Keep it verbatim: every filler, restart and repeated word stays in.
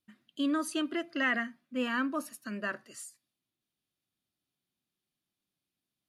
y no siempre clara de ambos estandartes.